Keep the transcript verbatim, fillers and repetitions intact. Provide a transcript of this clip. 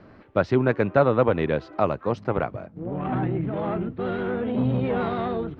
Va ser una cantada d'havaneres a la Costa Brava.